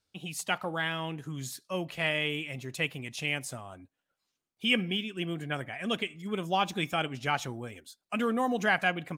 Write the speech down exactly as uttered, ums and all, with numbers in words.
he stuck around, who's okay, and you're taking a chance on, he immediately moved another guy. And look, you would have logically thought it was Joshua Williams. Under a normal draft, I would